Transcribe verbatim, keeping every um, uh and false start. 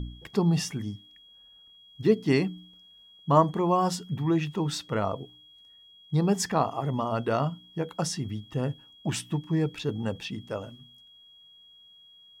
to myslí. Děti, mám pro vás důležitou zprávu. Německá armáda, jak asi víte, ustupuje před nepřítelem.